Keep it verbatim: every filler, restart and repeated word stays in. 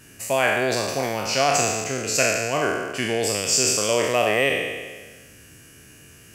Five goals on twenty-one shots and returned to second to one hundred. Two goals and an assist for Loic Lavallée.